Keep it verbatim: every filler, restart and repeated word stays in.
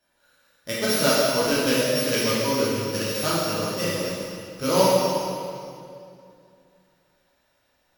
E questa potrebbe essere qualcosa di interessante, notevole, però